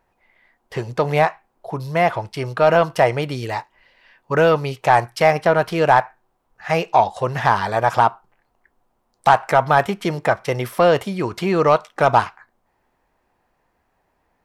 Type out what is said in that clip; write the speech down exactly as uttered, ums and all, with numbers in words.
ถึงตรงเนี้ยคุณแม่ของจิมก็เริ่มใจไม่ดีแล้วเริ่มมีการแจ้งเจ้าหน้าที่รัฐให้ออกค้นหาแล้วนะครับตัดกลับมาที่จิมกับเจนนิเฟอร์ที่อยู่ที่รถกระบะ